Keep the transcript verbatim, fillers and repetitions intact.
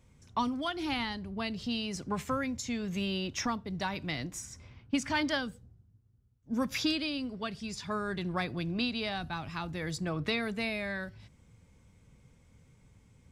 On one hand, when he's referring to the Trump indictments, he's kind of repeating what he's heard in right-wing media about how there's no there there.